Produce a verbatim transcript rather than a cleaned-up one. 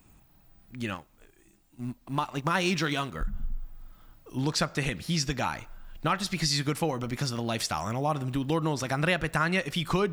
you know, my, like my age or younger, looks up to him. He's the guy. Not just because he's a good forward, but because of the lifestyle. And a lot of them do. Lord knows, like Andrea Petagna, if he could,